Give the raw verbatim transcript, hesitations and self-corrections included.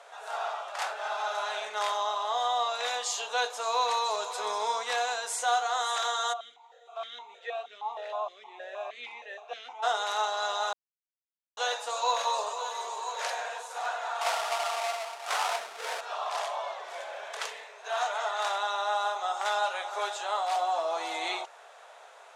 عشق تو توی سرم گدای دلم عشق تو توی سرم گدای درم هر کجایی